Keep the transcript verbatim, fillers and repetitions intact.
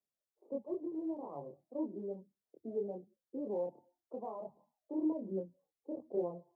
Тепер до мінерали: рубін, пінен, пірот, кварц, турмалін, циркон,